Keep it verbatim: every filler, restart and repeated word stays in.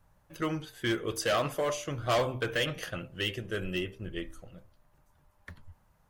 Zentrum für Ozeanforschung haben Bedenken wegen der Nebenwirkungen.